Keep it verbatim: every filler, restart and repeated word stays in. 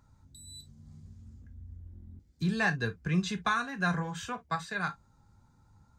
Il L E D principale da rosso passerà